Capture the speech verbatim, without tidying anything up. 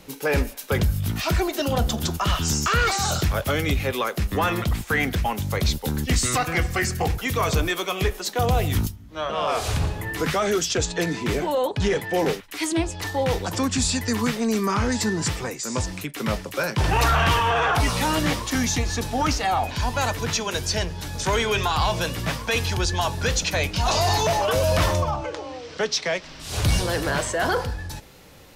I'm playing big. How come you didn't want to talk to us? Us? I only had like one friend on Facebook. You suck at Facebook. You guys are never going to let this go, are you? No. no. The guy who was just in here... Paul? Yeah, Paul. His name's Paul. I thought you said there weren't any Maoris in this place. They must keep them out the back. You can't have two sets of boys out. How about I put you in a tin, throw you in my oven, and bake you as my bitch cake? Oh! Bitch cake? Hello, Marcel.